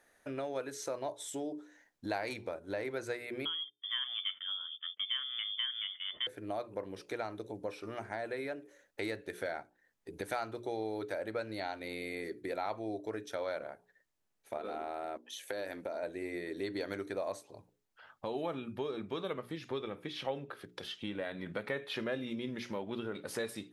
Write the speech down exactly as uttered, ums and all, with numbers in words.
ان هو لسه ناقصه لعيبه لعيبه زي مين؟ شايف ان اكبر مشكله عندكم في برشلونه حاليا هي الدفاع. الدفاع عندكم تقريبا يعني بيلعبوا كره شوارع. فانا مش فاهم بقى ليه ليه بيعملوا كده اصلا. هو الب- البودلة، مفيش بودلة، مفيش عمق في التشكيلة. يعني الباكات شمال يمين مش موجود غير الأساسي.